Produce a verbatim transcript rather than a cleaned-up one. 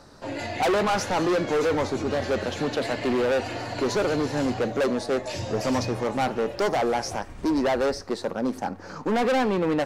Además, también podremos disfrutar de otras muchas actividades que se organizan y que en Play Music les vamos a informar de todas las actividades que se organizan. Una gran iluminación